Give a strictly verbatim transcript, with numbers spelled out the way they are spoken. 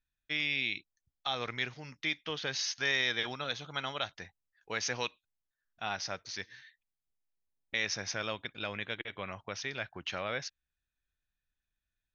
Y a dormir juntitos es de, de uno de esos que me nombraste. O ese es otro. Ah, exacto, sí. Esa, esa es la, u- la única que conozco así, la escuchaba a veces.